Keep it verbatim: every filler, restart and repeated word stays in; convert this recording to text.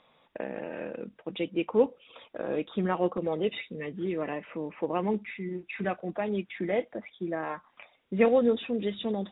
euh, Project Déco, euh, qui me l'a recommandé, parce qu'il m'a dit, voilà, il faut, faut vraiment que tu, tu l'accompagnes et que tu l'aides, parce qu'il a zéro notion de gestion d'entreprise.